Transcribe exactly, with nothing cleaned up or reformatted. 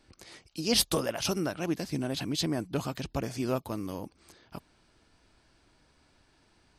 Y esto de las ondas gravitacionales a mí se me antoja que es parecido a cuando...